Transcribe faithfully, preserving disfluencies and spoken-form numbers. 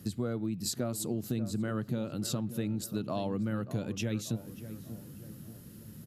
is where we discuss all things America and some things that are America adjacent.